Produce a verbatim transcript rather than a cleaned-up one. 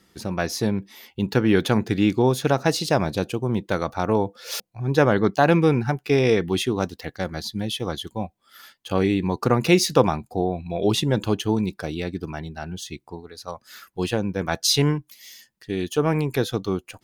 그래서 말씀 인터뷰 요청 드리고 수락하시자마자 조금 있다가 바로 혼자 말고 다른 분 함께 모시고 가도 될까요? 말씀해 주셔가지고 저희 뭐 그런 케이스도 많고 뭐 오시면 더 좋으니까 이야기도 많이 나눌 수 있고 그래서 모셨는데 마침 그 쪼박님께서도